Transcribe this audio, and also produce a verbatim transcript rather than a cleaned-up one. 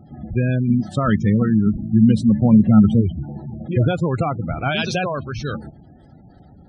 then sorry, Taylor, you're you're missing the point of the conversation. Because yeah. that's what we're talking about. I, He's I, a star for sure.